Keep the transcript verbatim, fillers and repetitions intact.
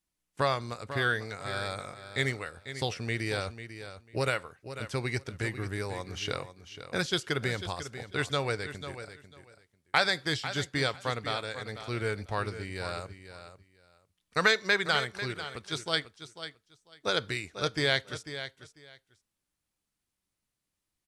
from appearing uh, anywhere, social media, whatever, until we get the big reveal on the show. And it's just going to be impossible. There's no way they can do that. I think they should just be upfront about it and include it in part of the, uh, or maybe, maybe not include it, but just like, just like, let it be. Let the actress, the actress, the actress.